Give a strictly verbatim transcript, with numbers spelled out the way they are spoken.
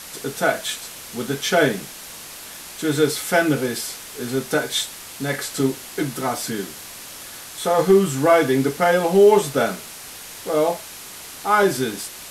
attached with a chain, just as Fenris is attached next to Yggdrasil. So who's riding the pale horse then? Well, Isis,